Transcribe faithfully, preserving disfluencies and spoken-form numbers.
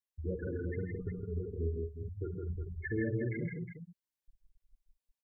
Transition